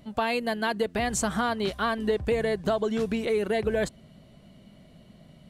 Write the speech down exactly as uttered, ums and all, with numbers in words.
Tagumpay na nadepensahan ni undefeated W B A regulars